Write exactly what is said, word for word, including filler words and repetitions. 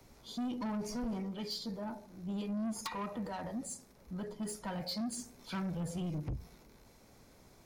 He also enriched the Viennese court gardens with his collections from Brazil.